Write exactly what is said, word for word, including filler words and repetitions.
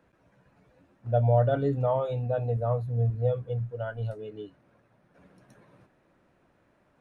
The model is now in the Nizam's Museum in Purani Haveli.